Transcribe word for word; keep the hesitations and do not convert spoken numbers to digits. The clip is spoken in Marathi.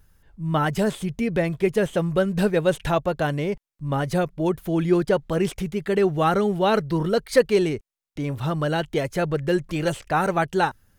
माझ्या सिटीबँकेच्या संबंध व्यवस्थापकाने माझ्या पोर्टफोलिओच्या परिस्थितीकडे वारंवार दुर्लक्ष केले तेव्हा मला त्याच्याबद्दल तिरस्कार वाटला.